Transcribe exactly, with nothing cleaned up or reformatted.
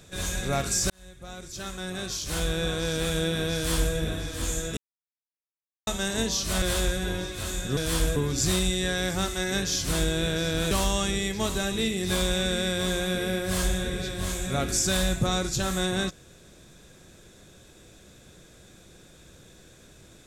رقص پرچم عشق عشق روزی هم عشق جاییم و دلیل رقص پرچم